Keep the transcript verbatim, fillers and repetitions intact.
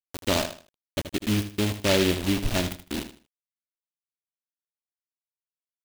start at the eastern side of the country.